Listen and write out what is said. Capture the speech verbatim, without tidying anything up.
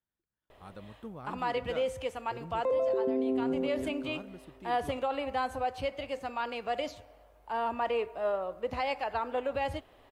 हमारे प्रदेश के सम्मानीय उपाध्यक्ष आदरणीय कांतिदेव सिंह जी, सिंगरौली विधानसभा क्षेत्र के सम्मानीय वरिष्ठ हमारे विधायक रामलल्लू बैस